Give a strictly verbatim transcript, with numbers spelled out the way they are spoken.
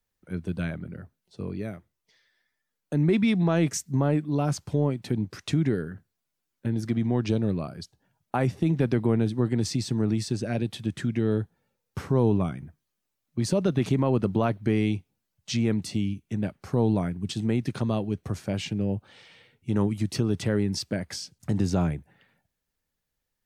of the diameter. So yeah. And maybe my my last point to Tutor, and it's gonna be more generalized. I think that they're going to we're going to see some releases added to the Tutor Pro line. We saw that they came out with the Black Bay G M T in that Pro line, which is made to come out with professional, you know, utilitarian specs and design.